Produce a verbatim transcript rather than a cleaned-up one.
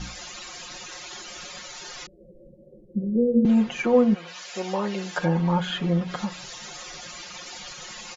Джонни Джонни и маленькая машинка.